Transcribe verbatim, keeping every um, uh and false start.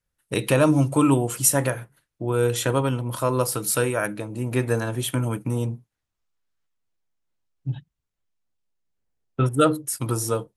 كلامهم كله فيه سجع، والشباب اللي مخلص الصيع الجامدين جدا، انا مفيش منهم اتنين. بالظبط بالظبط.